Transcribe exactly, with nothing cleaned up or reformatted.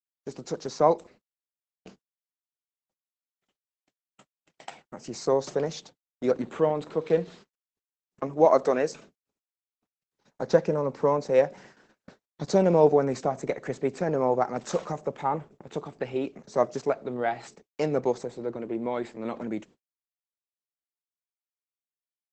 Just a touch of salt. That's your sauce finished. You got your prawns cooking. And what I've done is, I check in on the prawns here. I turn them over when they start to get crispy, turn them over, and I took off the pan. I took off the heat, so I've just let them rest in the butter, so they're going to be moist and they're not going to be